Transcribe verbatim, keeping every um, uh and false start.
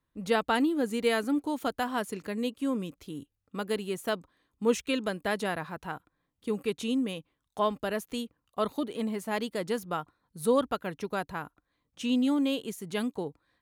جاپانی وزیر اعظم کو فتح حاصل کرنے کی امید تھی مگر یہ سب مشکل بنتا جا رہا تھا کیونکہ چین میں قوم پرستی اور خود انحصاری کا جذبہ زور پکڑ چکا تھا چینیوں نے اس جنگ کو